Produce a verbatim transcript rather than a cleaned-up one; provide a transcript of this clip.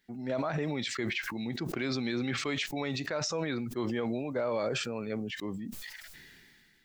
me amarrei muito, fiquei tipo, muito preso mesmo, e foi tipo uma indicação mesmo, que eu vi em algum lugar, eu acho, não lembro onde que eu vi.